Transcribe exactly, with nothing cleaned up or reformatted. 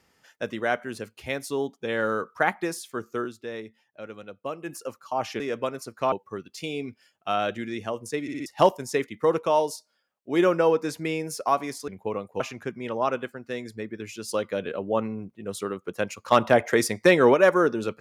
that the Raptors have canceled their practice for Thursday out of an abundance of caution. The abundance of caution per the team uh, due to the health and safety health and safety protocols. We don't know what this means. Obviously, quote unquote, caution could mean a lot of different things. Maybe there's just like a, a one, you know, sort of potential contact tracing thing or whatever. There's a